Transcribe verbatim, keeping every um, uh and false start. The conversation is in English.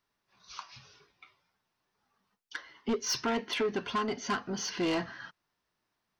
It spread through the planet's atmosphere